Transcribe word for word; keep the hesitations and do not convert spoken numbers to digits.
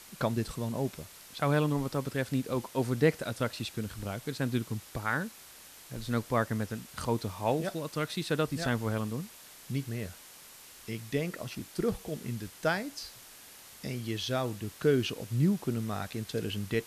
kan dit gewoon open. Zou Hellenor wat dat betreft niet ook overdekte attracties kunnen gebruiken? Er zijn natuurlijk een paar. Er zijn ook parken met een grote hal vol ja. attracties. Zou dat iets ja. zijn voor Hellenor? Niet meer. Ik denk als je terugkomt in de tijd en je zou de keuze opnieuw kunnen maken in twintig dertien,